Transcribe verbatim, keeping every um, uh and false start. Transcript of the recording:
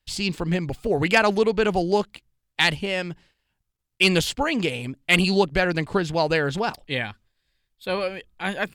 seen from him before. We got a little bit of a look at him in the spring game, and he looked better than Criswell there as well. Yeah. So I, I